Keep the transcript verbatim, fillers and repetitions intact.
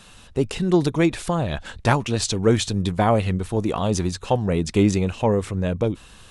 They kindled a great fire, doubtless to roast and devour him before the eyes of his comrades gazing in horror from their boat.